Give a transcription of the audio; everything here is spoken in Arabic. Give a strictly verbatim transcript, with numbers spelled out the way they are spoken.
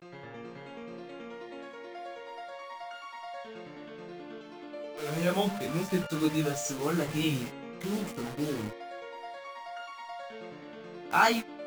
هي ممكن ممكن تبقى دي، بس بقول لك ايه، شوف الجول. ايوه